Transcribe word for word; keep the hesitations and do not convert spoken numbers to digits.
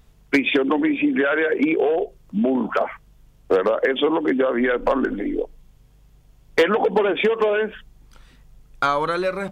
prisión domiciliaria y o multa, ¿verdad? Eso es lo que yo había establecido. ¿Es lo que pareció otra vez? Ahora le respondo.